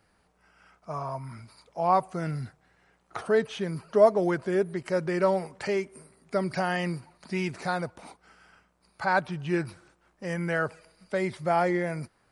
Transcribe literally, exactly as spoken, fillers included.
Um, often Christians struggle with it because they don't take sometimes these kind of passages in their face value and